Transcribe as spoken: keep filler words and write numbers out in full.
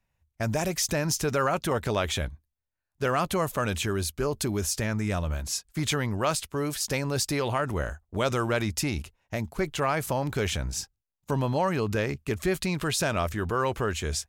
And that extends to their outdoor collection. Their outdoor furniture is built to withstand the elements, featuring rust-proof stainless steel hardware, weather-ready teak, and quick-dry foam cushions. For Memorial Day, get fifteen percent off your Burrow purchase